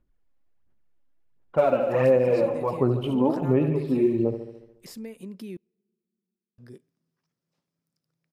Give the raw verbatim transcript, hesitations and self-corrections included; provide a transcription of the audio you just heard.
Cara, é Você uma देखिए, coisa de उसको louco खराब mesmo que, देखिए, इसमें इनकी ग